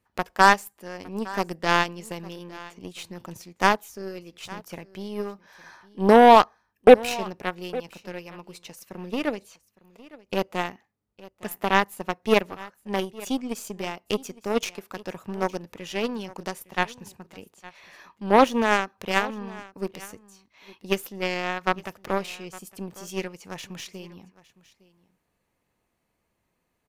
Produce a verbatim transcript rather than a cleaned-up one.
Подкаст никогда не заменит личную консультацию, личную терапию, но общее направление, которое я могу сейчас сформулировать, это постараться, во-первых, найти для себя эти точки, в которых много напряжения, куда страшно смотреть. Можно прям выписать, если вам так проще систематизировать ваше мышление.